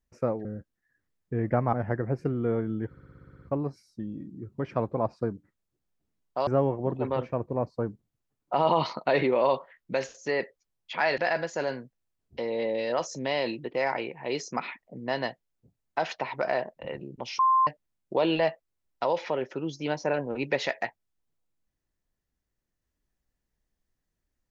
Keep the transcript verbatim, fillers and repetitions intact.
او جامعه اي حاجه، بحيث اللي اللي يخلص ي- يخش على طول على السايبر، اه يزوغ برضه انا يخش برضه. على طول على السايبر. اه ايوه اه. بس مش عارف بقى مثلا، آه، راس مال بتاعي هيسمح ان انا افتح بقى المشروع، ولا اوفر الفلوس دي مثلا واجيب بيها شقه.